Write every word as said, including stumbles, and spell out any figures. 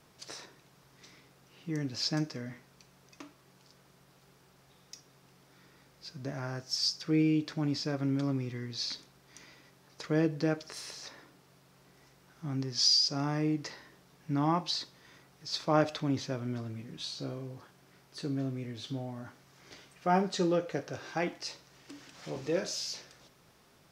here in the center. So that's three twenty-seven millimeters. Thread depth on this side knobs is five twenty-seven millimeters, so two millimeters more. If I'm to look at the height of this,